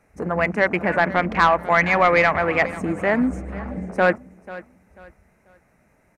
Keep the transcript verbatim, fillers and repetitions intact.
in the winter because I'm from California where we don't really get seasons. So it's